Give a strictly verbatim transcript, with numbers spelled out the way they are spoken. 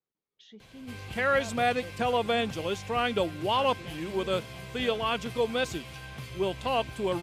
Charismatic televangelist trying to wallop you with a theological message. We'll talk to a